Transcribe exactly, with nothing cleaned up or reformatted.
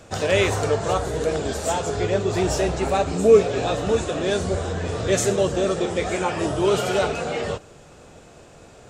Três, pelo próprio governo do estado, queremos incentivar muito, mas muito mesmo, esse modelo de pequena indústria